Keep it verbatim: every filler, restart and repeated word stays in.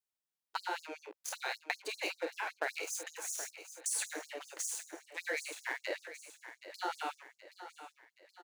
Um, so I, I do think that that phrase is sort of very attractive. Um,